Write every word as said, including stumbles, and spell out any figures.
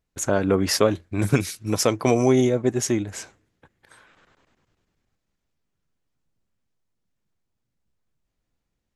O sea, lo visual, no, no son como muy apetecibles.